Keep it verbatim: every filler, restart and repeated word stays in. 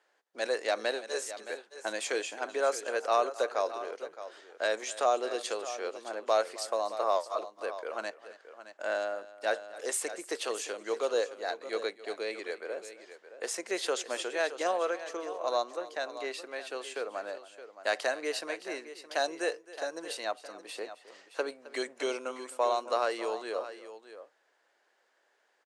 Mele, yani melez yani gibi. Melez hani şöyle düşün. Hem biraz evet ağırlık da kaldırıyorum. Ee, vücut ağırlığı da çalışıyorum. Hani barfix falan daha ağırlıklı da yapıyorum. Hani e, yani esneklik de çalışıyorum. Yoga da yani yoga yogaya giriyor biraz. Esneklikle çalışmaya çalışıyorum. Yani genel olarak çoğu alanda kendimi geliştirmeye çalışıyorum. Hani ya kendimi geliştirmek değil, kendi kendim için yaptığım bir şey. Tabii gö görünüm falan daha iyi oluyor.